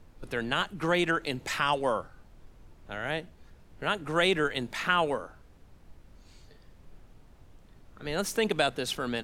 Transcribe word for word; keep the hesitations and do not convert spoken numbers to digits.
but they're not greater in power. All right? They're not greater in power. I mean, let's think about this for a minute.